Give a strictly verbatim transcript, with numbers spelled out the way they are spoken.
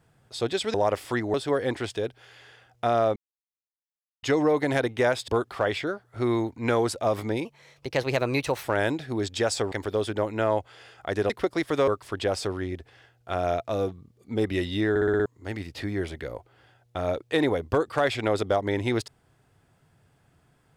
So just really a lot of free words who are interested. Uh, Joe Rogan had a guest, Bert Kreischer, who knows of me. Because we have a mutual friend who is Jessa. And for those who don't know, I did a quickly for the work for Jessa Reed uh, uh, maybe a year, maybe two years ago. Uh, anyway, Bert Kreischer knows about me, and he was